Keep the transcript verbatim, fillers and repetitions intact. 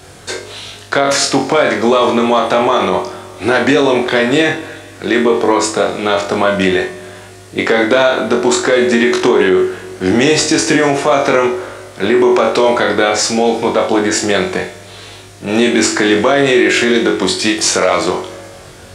Как вступать главному атаману? На белом коне, либо просто на автомобиле? И когда допускать директорию? Вместе с триумфатором, либо потом, когда смолкнут аплодисменты? Не без колебаний решили допустить сразу.